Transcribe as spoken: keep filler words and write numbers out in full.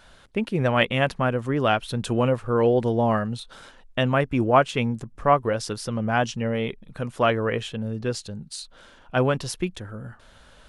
thinking that my aunt might have relapsed into one of her old alarms and might be watching the progress of some imaginary conflagration in the distance. I went to speak to her.